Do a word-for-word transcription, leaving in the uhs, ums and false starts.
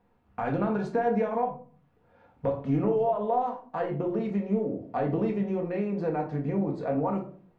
I don't understand, Ya Rabb. But you know, oh Allah, I believe in you. I believe in your names and attributes. And one of